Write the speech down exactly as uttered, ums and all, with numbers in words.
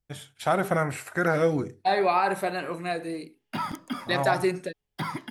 مش مش عارف، انا مش فاكرها قوي. ايوه عارف انا الاغنيه دي، اللي هي بتاعت اه. انت.